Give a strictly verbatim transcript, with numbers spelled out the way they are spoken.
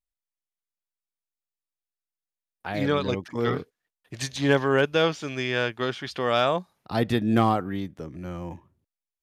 I you know what? No like, clue. Did you never read those in the uh, grocery store aisle? I did not read them. No.